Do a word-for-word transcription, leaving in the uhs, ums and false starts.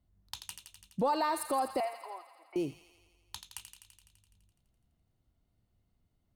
Bola score ten goals today.